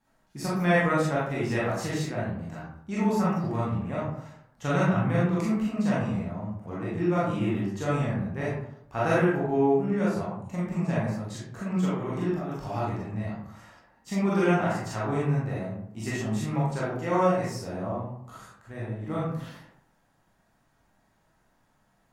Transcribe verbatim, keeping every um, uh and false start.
이석훈의 브런치 카페 이제 마칠 시간입니다. 일오삼구 번이며 저는 안면도 캠핑장이에요. 원래 일박 이일 일정이었는데 바다를 보고 홀려서 캠핑장에서 즉흥적으로 일박을 더 하게 됐네요. 친구들은 아직 자고 있는데 이제 점심 먹자고 깨워야겠어요. 그래, 이런